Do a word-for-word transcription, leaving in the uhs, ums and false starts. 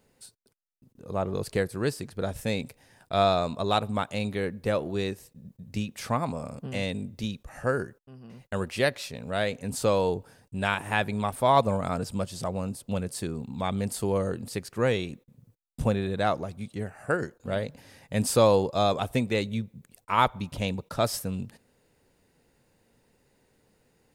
a lot of those characteristics, but I think um, a lot of my anger dealt with deep trauma mm-hmm. and deep hurt mm-hmm. and rejection, right? And so not having my father around as much as I once wanted to. My mentor in sixth grade pointed it out, like, you, you're hurt, right? And so uh, I think that you, I became accustomed